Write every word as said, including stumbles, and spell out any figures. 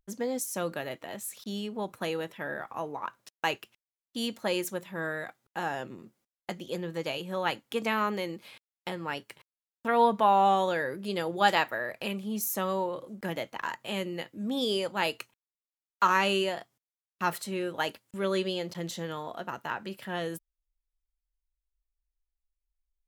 husband is so good at this. He will play with her a lot. Like, he plays with her um at the end of the day. He'll like get down and and like throw a ball or, you know, whatever. And he's so good at that. And me, like, I have to like really be intentional about that because